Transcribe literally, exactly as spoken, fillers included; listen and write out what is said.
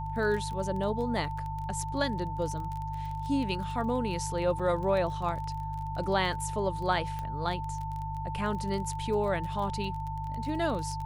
Hers was a noble neck, a splendid bosom, heaving harmoniously over a royal heart, a glance full of life and light, a countenance pure and haughty, and who knows,